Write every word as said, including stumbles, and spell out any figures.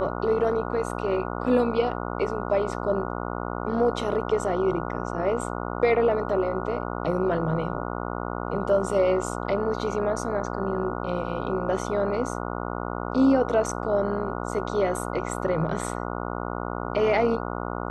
Lo irónico es que Colombia es un país con mucha riqueza hídrica, ¿sabes? Pero lamentablemente hay un mal manejo. Entonces hay muchísimas zonas con in- eh, inundaciones y otras con sequías extremas. Eh, hay